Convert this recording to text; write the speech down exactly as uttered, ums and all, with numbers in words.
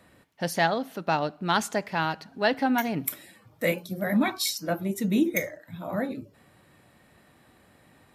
herself about MasterCard. Welcome, Marijn. Thank you very much. Lovely to be here. How are you?